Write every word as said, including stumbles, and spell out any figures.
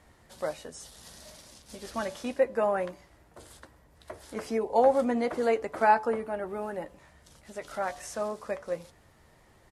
brushes. You just want to keep it going. If you over manipulate the crackle, you're going to ruin it because it cracks so quickly.